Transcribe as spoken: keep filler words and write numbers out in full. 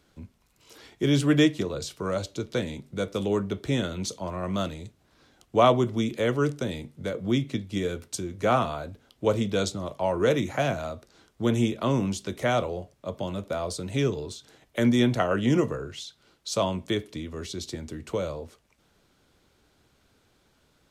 It is ridiculous for us to think that the Lord depends on our money. Why would we ever think that we could give to God what he does not already have when he owns the cattle upon a thousand hills and the entire universe? Psalm fifty, verses ten through twelve.